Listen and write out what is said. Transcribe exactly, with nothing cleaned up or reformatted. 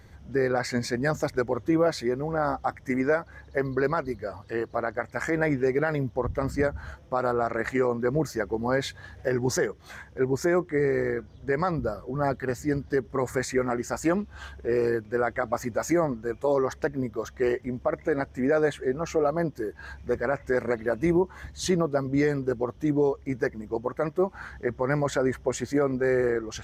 de las enseñanzas deportivas y en una actividad emblemática eh, para Cartagena y de gran importancia para la región de Murcia, como es el buceo. El buceo que demanda una creciente profesionalización eh, de la capacitación de todos los técnicos que imparten actividades eh, no solamente de carácter recreativo, sino también deportivo y técnico. Por tanto, eh, ponemos a disposición de los